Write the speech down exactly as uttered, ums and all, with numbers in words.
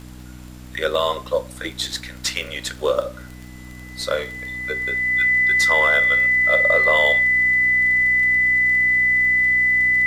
the alarm clock features continue to work. So the, the, the, the time and uh, alarm